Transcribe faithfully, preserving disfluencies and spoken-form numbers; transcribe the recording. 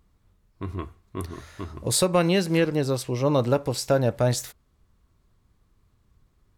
Mhm, mhm, mhm. Osoba niezmiernie zasłużona dla powstania państwa